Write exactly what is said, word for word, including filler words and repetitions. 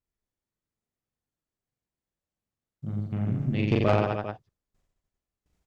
Ujú. ¿Y qué pasa?